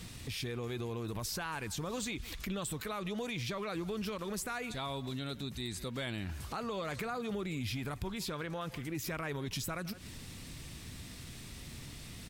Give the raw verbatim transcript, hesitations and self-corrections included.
Lo vedo, lo vedo passare, insomma così. Il nostro Claudio Morici. Ciao Claudio, buongiorno, come stai? Ciao, buongiorno a tutti, sto bene. Allora, Claudio Morici, tra pochissimo avremo anche Cristian Raimo che ci sta raggiungendo.